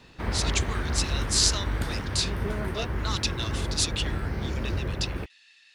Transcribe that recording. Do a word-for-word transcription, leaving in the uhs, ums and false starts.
Such words had some weight, but not enough to secure unanimity.